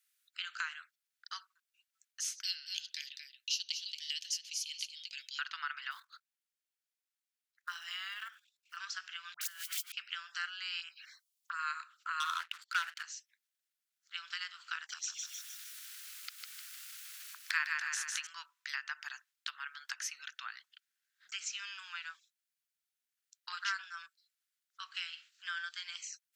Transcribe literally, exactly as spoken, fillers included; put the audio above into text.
Pero caro. Oh. Es caro, es caro. ¿Y yo tengo plata suficiente como para poder tomármelo? A ver, vamos a preguntarle. Tienes que preguntarle a, a, a tus cartas. Pregúntale a tus cartas. Cartas, tengo plata para tomarme un taxi virtual. Decí un número. Ocho. Random. Ok, no, no tenés.